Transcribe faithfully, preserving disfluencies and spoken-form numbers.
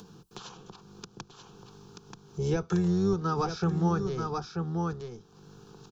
Я плюю на ваши money.